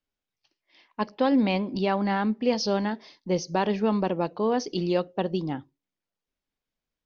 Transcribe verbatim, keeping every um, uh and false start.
Actualment hi ha una àmplia zona d'esbarjo amb barbacoes i lloc per dinar.